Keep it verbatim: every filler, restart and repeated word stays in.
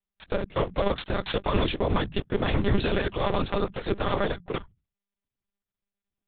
et laupäevaks tehakse panus juba Mati Õpi mängimisele ja Klaavan saadetakse täna väljakule.